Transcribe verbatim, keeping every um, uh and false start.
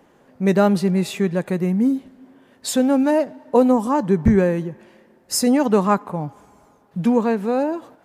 Mesdames et messieurs de l'Académie, se nommait Honorat de Bueil, seigneur de Racan, doux rêveur,